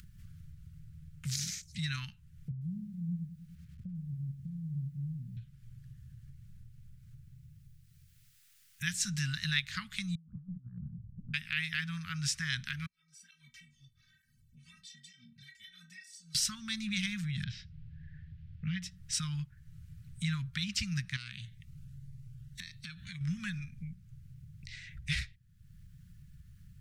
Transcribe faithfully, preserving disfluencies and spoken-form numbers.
you know, that's a delay. Like, how can you? I, I, I don't understand. I don't understand what people want to do. Like, you know, there's so many behaviors, right? So, you know, baiting the guy, a, a, a woman.